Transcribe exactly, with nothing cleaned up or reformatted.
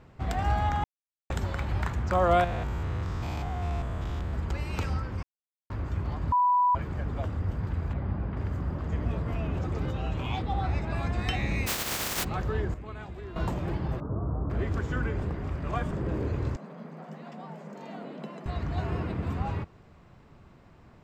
It's all right. He for sure didn't. The left.